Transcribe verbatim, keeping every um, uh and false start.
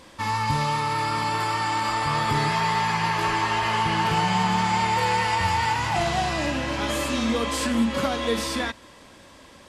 I see your true color shine.